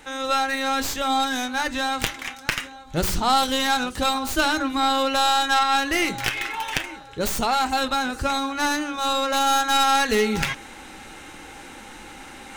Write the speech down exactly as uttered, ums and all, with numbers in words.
يا شاه نجف يا صاغي الكوثر مولانا علي يا صاحب الكون المولانا علي